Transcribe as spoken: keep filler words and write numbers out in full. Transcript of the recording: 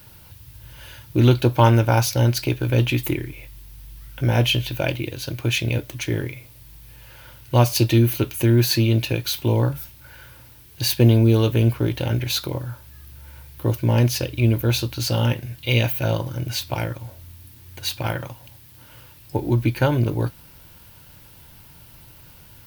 We looked upon the vast landscape of edu-theory, imaginative ideas, and pushing out the dreary. Lots to do, flip through, see, and to explore. The spinning wheel of inquiry to underscore. Growth mindset, universal design, A F L, and the spiral. The spiral. What would become the work?